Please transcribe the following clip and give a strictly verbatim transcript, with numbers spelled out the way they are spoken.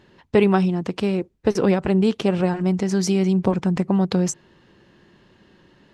Pero imagínate que pues hoy aprendí que realmente eso sí es importante como todo esto